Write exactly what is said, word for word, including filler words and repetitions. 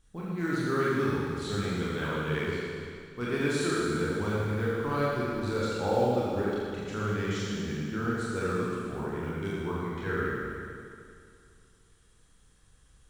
One hears very little concerning them nowadays, but it is certain that when in their prime they possessed all the grit, determination, and endurance that are looked for in a good working terrier.